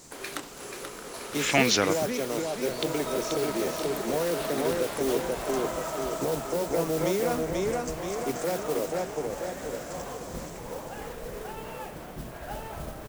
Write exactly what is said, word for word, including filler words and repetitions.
Fonzalo. Repubblica Srbije. Moja kandidatura. Mom programu mira i preporod.